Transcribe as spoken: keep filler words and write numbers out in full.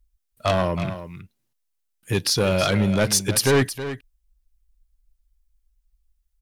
Um, um it's uh, it's, I mean that's, uh, I mean, that's it's very it's very